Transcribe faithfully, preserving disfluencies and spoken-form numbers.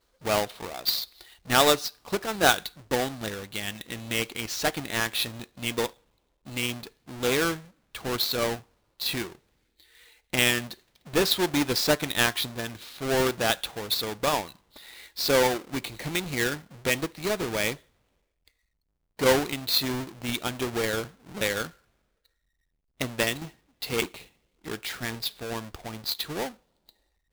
well for us. Now let's click on that bone layer again and make a second action named, named Layer Torso two. And this will be the second action then for that torso bone. So we can come in here, bend it the other way, go into the underwear layer, and then take your transform points tool